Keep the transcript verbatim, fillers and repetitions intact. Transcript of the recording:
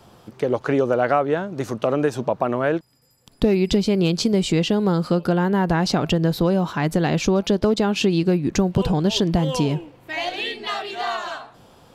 que los críos de la Gavia disfrutaran de su Papá Noel。 对于这些年轻的学生们和格拉纳达小镇的所有孩子来说，这都将是一个与众不同的圣诞节。